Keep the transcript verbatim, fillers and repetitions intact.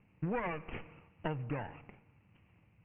work of God.